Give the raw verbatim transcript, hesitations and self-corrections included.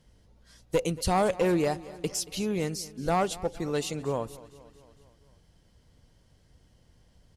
The entire area experienced large population growth.